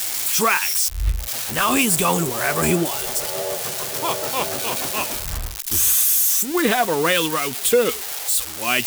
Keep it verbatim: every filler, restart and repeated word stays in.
Tracks. Now he's going wherever he wants. We have a railroad too, so why